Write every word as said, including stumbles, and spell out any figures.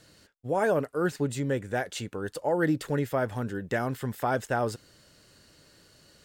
Why on earth would you make that cheaper? It's already twenty-five hundred dollars, down from five thousand dollars.